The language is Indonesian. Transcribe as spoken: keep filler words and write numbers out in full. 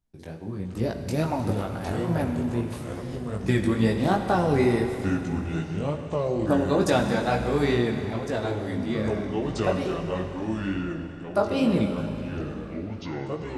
diraguin dia dia emang beneran Iron Man Liv di dunia nyata Liv di dunia nyata kamu kamu jangan jangan raguin kamu jangan raguin dia kamu kamu jangan jangan raguin tapi ini loh tapi